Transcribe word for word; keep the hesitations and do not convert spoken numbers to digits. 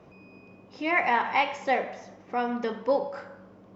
Here are excerpts from the book.